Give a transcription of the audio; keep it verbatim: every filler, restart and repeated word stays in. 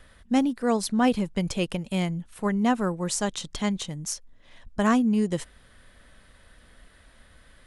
Many girls might have been taken in, for never were such attentions, but I knew the